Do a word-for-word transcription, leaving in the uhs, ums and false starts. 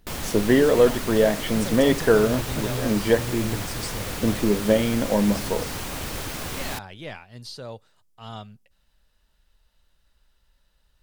Severe allergic reactions may occur when injected into a vein or muscle. Yeah, yeah. And so um,